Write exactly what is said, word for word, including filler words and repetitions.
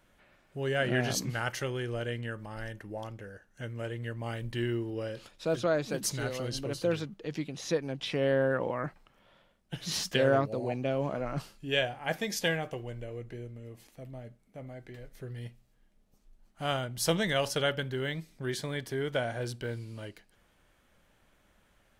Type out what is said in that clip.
Well, yeah, you're um, just naturally letting your mind wander and letting your mind do what. So that's why I said it's naturally supposed But if to there's a, if you can sit in a chair or stare out the window, I don't know. Yeah, I think staring out the window would be the move. That might that might be it for me. Um, something else that I've been doing recently too that has been like